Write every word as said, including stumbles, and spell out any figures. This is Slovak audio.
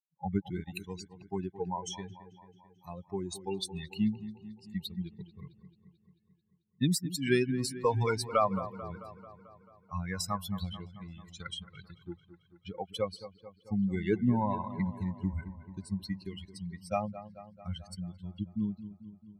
obetuje rýchlosť, pôjde pomalšie, ale pôjde spolu s niekým, s kým sa bude podporovať. Nemyslím si, že jedno z toho je správna odpoveď. Ale ja sám som zažil pri včerajšom preteku, že občas funguje jedno a inokedy druhé. Keď som cítil, že chcem byť sám a že chcem do toho dupnúť,